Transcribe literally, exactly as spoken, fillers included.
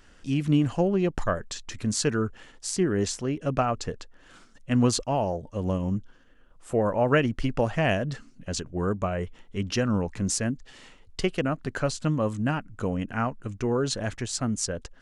evening wholly apart to consider seriously about it, and was all alone, for already people had, as it were by a general consent, taken up the custom of not going out of doors after sunset,